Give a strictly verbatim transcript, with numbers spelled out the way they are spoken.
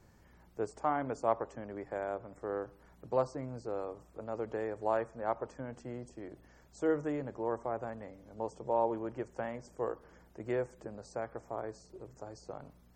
this time, this opportunity we have, and for the blessings of another day of life and the opportunity to serve Thee and to glorify Thy name. And most of all, we would give thanks for the gift and the sacrifice of Thy Son.